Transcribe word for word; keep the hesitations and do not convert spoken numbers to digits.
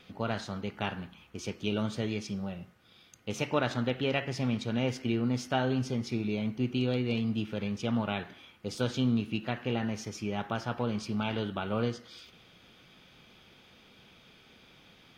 un corazón de carne. Ezequiel once diecinueve. Ese corazón de piedra que se menciona describe un estado de insensibilidad intuitiva y de indiferencia moral. Esto significa que la necesidad pasa por encima de los valores